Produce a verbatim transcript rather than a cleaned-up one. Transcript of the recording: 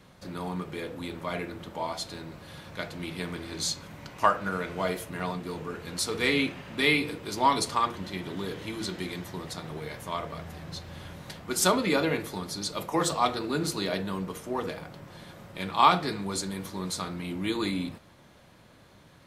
To know him a bit, we invited him to Boston, got to meet him and his partner and wife, Marilyn Gilbert, and so they, they, as long as Tom continued to live, he was a big influence on the way I thought about things. But some of the other influences, of course, Ogden Lindsley I'd known before that, and Ogden was an influence on me really